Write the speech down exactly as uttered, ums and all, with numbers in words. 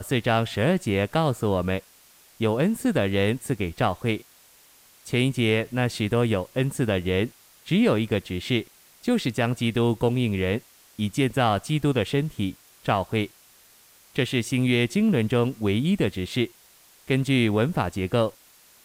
四章十二节告诉我们，有恩赐的人赐给教会。前一节那许多有恩赐的人，只有一个指示，就是将基督供应人，以建造基督的身体教会。这是新约经纶中唯一的指示。根据文法结构，